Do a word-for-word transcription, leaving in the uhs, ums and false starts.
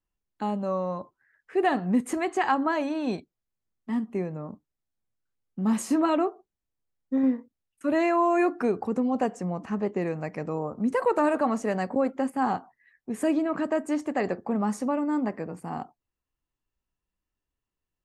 あの、普段めちゃめちゃ甘い、なんていうの、マシュマロ？うん。それをよく子供たちも食べてるんだけど、見たことあるかもしれない。こういったさ、うさぎの形してたりとか、これマシュマロなんだけどさ。